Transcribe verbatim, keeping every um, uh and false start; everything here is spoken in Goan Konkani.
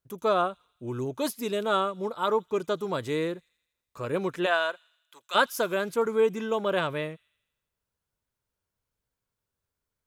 तुका उलोवंकच दिलेंना म्हूण आरोप करता तूं म्हाजेर? खरें म्हुटल्यार तुकाच सगळ्यांत चड वेळ दिल्लो मरे हावें.